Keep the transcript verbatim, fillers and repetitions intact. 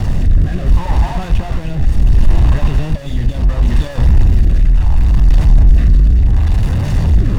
I know. Oh, I'm on a truck right now. I got the zone. Hey, you're dead, bro. You're dead.